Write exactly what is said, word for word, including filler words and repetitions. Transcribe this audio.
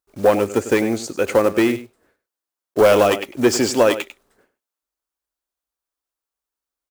one of the things that they're trying to be. Where like this is like